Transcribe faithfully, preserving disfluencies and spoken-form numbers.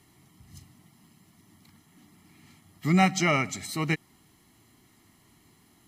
Do not judge so that